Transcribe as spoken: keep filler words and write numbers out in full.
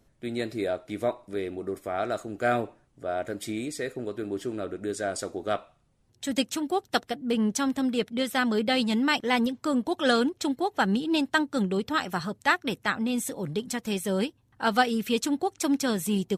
Tuy nhiên thì kỳ vọng về một đột phá là không cao và thậm chí sẽ không có tuyên bố chung nào được đưa ra sau cuộc gặp. Chủ tịch Trung Quốc Tập Cận Bình trong thông điệp đưa ra mới đây nhấn mạnh là những cường quốc lớn, Trung Quốc và Mỹ nên tăng cường đối thoại và hợp tác để tạo nên sự ổn định cho thế giới. À, vậy phía Trung Quốc trông chờ gì từ